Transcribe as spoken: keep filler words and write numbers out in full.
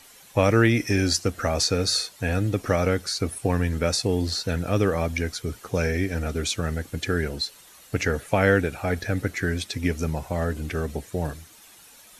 Pottery is the process and the products of forming vessels and other objects with clay and other ceramic materials, which are fired at high temperatures to give them a hard and durable form.